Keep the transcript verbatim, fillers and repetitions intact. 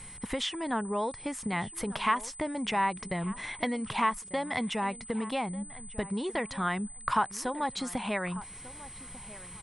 The fisherman unrolled his nets and cast them and dragged them, and then cast them and dragged them again, but neither time caught so much as a herring.